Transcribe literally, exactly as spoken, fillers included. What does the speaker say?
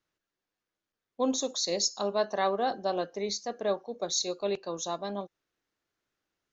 Un succés el va traure de la trista preocupació que li causaven els altres.